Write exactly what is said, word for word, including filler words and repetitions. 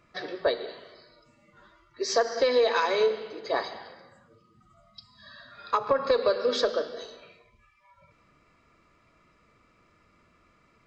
खरी पाहिजे की सत्य हे आहे तिथे आहे, आपण ते बदलू शकत नाही.